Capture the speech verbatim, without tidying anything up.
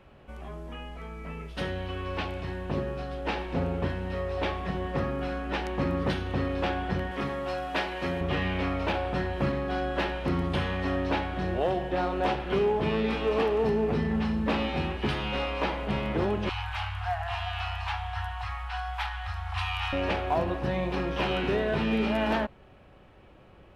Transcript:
All the things you left behind.